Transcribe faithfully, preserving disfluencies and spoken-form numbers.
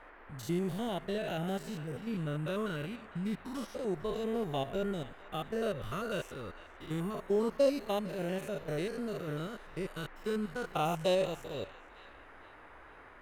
जेव्हा आपल्या कामाची गती मंदावणारी निकृष्ट उपकरणं वापरणं आपल्याला भाग असतं, तेव्हा कोणतंही काम करण्याचा प्रयत्न करणं हे अत्यंत त्रासदायक असतं.